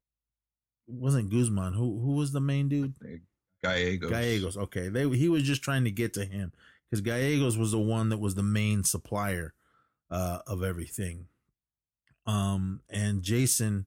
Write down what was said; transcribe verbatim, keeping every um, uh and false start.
wasn't Guzman. Who who was the main dude? Gallegos. Gallegos. Okay, they he was just trying to get to him because Gallegos was the one that was the main supplier uh, of everything. Um, and Jason